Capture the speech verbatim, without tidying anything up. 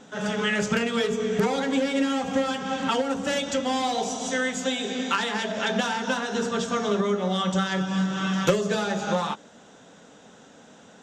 A few minutes, but anyways, we're all gonna be hanging out up front. I want to thank Jamal. Seriously, I had I've not I've not had this much fun on the road in a long time. Those guys rock.